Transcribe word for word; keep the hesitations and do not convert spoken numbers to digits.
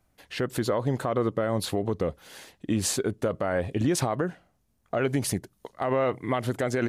Schöpf ist auch im Kader dabei und Swoboda ist dabei. Elias Habel allerdings nicht. Aber Manfred, ganz ehrlich,